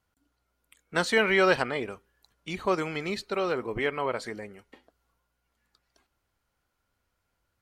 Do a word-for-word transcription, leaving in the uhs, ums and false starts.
Nació en Río de Janeiro, hijo de un ministro del gobierno brasileño.